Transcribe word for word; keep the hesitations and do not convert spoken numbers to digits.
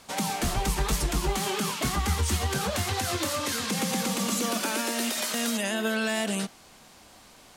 So I am never letting